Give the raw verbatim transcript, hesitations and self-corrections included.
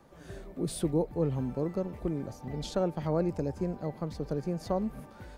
والسجق والهمبرجر وكل الأصناف. بنشتغل في حوالي ثلاثين أو خمسة وثلاثين صنف